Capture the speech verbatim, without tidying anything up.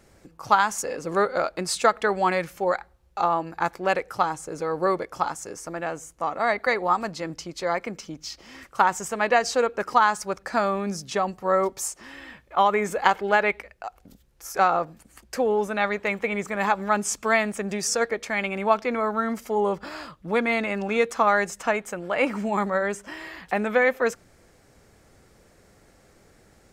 classes. An instructor wanted for um, athletic classes or aerobic classes. So my dad thought, all right, great, well, I'm a gym teacher. I can teach classes. So my dad showed up to class with cones, jump ropes, all these athletic uh, tools and everything, thinking he's going to have them run sprints and do circuit training. And he walked into a room full of women in leotards, tights, and leg warmers. And the very first